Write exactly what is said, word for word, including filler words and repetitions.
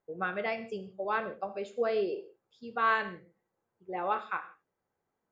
หนูมาไม่ได้จริงๆเพราะว่าหนูต้องไปช่วยที่บ้านอีกแล้วอะค่ะ